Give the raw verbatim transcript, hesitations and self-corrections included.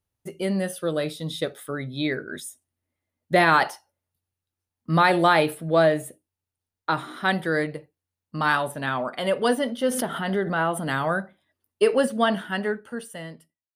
in this relationship for years that my life was a hundred miles an hour. And it wasn't just a hundred miles an hour. It was one hundred percent